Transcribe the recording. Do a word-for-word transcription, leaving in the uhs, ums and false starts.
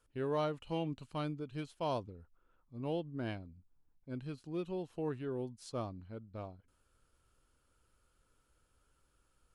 He arrived home to find that his father, an old man, and his little four-year-old son had died.